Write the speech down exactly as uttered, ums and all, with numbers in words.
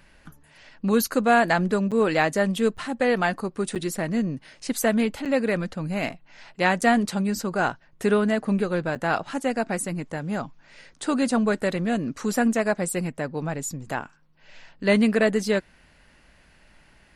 모스크바 남동부 랴잔주 파벨 말코프 주지사는 십삼 일 텔레그램을 통해 랴잔 정유소가 드론의 공격을 받아 화재가 발생했다며 초기 정보에 따르면 부상자가 발생했다고 말했습니다. 레닌그라드 지역